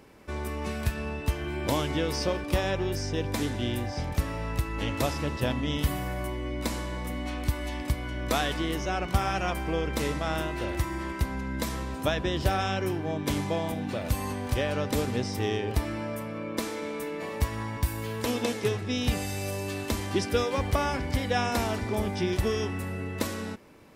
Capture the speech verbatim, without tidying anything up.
onde eu só quero ser feliz. Enrosca-te a mim, vai desarmar a flor queimada, vai beijar o homem bomba. Quero adormecer. Tudo que eu vi estou a partilhar contigo.